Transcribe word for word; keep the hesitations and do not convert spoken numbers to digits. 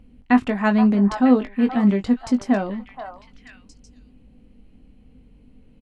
After having been towed, it undertook to tow.